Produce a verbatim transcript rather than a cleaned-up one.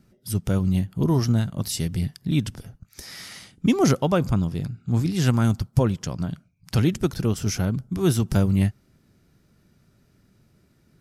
zupełnie różne od siebie liczby. Mimo że obaj panowie mówili, że mają to policzone, to liczby, które usłyszałem, były zupełnie